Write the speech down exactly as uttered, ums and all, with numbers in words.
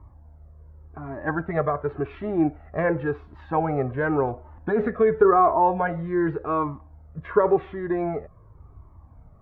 uh, everything about this machine and just sewing in general. Basically, throughout all my years of troubleshooting